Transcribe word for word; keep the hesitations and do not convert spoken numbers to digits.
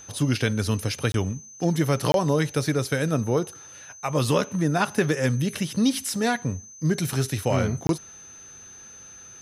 Zugeständnisse und Versprechungen. Und wir vertrauen euch, dass ihr das verändern wollt. Aber sollten wir nach der W M wirklich nichts merken, mittelfristig vor allem, mhm. kurz